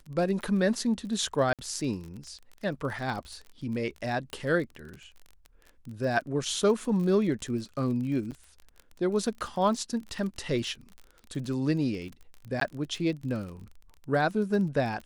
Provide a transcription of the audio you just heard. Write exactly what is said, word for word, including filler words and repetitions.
But in commencing to describe scenes, and perhaps he may add characters, that were so familiar to his own youth, there was a constant temptation to delineate that which he had known, rather than that